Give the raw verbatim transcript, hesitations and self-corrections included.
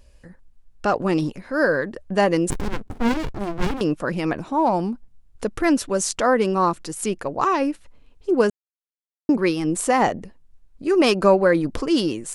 But when he heard that instead of quietly waiting for him at home, the prince was starting off to seek a wife, he was angry and said, "You may go where you please,